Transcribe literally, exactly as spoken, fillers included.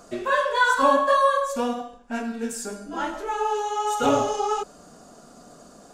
Stop, stop and listen. My throat. Stop.